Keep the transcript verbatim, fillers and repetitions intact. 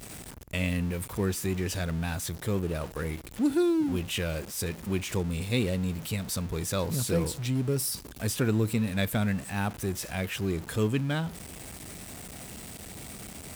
And of course, they just had a massive COVID outbreak, Woohoo! which uh, said, which told me, "Hey, I need to camp someplace else." Yeah, so thanks, Jeebus. I started looking, and I found an app that's actually a COVID map.